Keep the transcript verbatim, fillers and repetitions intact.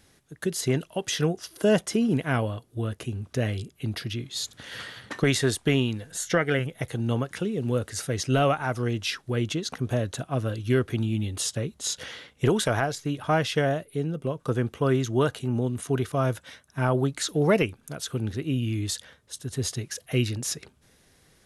we could see an optional thirteen hour working day introduced. Greece has been struggling economically and workers face lower average wages compared to other European Union states. It also has the highest share in the bloc of employees working more than forty-five hour weeks already. That's according to the E U's statistics agency.